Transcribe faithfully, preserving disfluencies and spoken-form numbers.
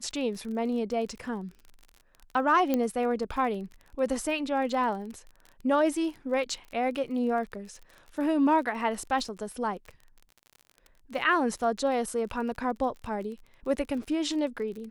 streams for many a day to come. Arriving as they were departing were the Saint George Allens, noisy, rich, arrogant New Yorkers, for whom Margaret had a special dislike. The Allens fell joyously upon the Carr Boldt party with a confusion of greeting.